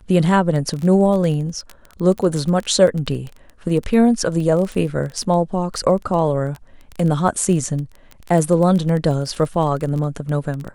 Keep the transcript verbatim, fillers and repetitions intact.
The inhabitants of New Orleans look with as much certainty for the appearance of the yellow fever, smallpox, or cholera in the hot season as the Londoner does for fog in the month of November.